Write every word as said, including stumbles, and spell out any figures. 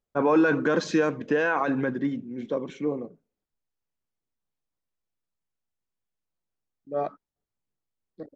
انا بقول لك جارسيا بتاع المدريد مش بتاع برشلونة. لا.